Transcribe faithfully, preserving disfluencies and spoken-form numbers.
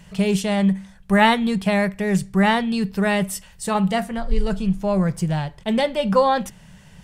brand new characters, brand new threats, so I'm definitely looking forward to that. And then they go on to